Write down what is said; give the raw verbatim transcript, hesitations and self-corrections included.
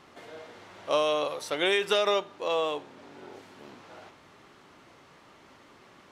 सगळे जर